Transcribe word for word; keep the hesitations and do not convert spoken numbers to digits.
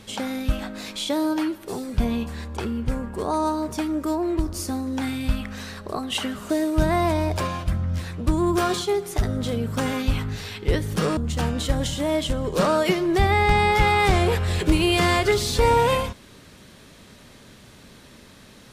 水生命丰沛，抵不过天公不作美。往事回味，不过是叹几回。日复转秋水出我与美，你爱着谁？